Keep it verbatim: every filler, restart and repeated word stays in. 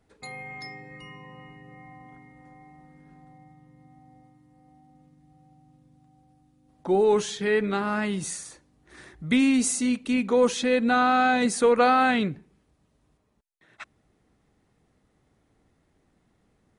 Goxe naiz, biziki goxe naiz orain.